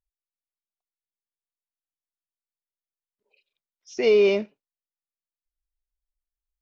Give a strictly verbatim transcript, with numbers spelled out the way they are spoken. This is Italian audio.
Sì,